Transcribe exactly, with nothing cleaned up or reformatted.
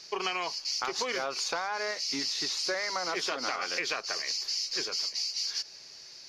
tornano a e poi... scalzare il sistema nazionale. Esattamente, esattamente, esattamente.